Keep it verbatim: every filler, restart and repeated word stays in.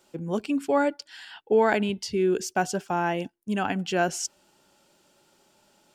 I'm looking for it, or I need to specify, you know, I'm just